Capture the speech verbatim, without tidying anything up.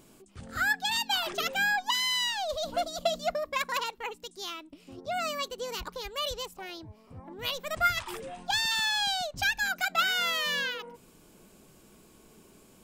Oh, get in there, Choco! Yay! You fell head first again. You really like to do that. Okay, I'm ready this time. I'm ready for the box. Yay! Choco, come back!